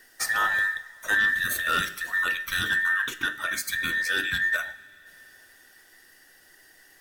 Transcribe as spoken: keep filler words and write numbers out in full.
kommen wir vielleicht den humanitären Grund der palästinensischen Länder.